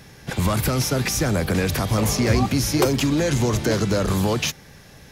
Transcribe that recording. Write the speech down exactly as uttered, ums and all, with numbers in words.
Վարդան Սարգսյանը կներթափանցի այնպիսի անկյուններ, որտեղ դեռ ոչ